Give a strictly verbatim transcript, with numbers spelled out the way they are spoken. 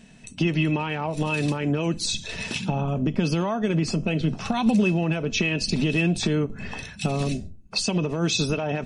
give you my outline, my notes, uh, because there are going to be some things we probably won't have a chance to get into. Um, some of the verses that I have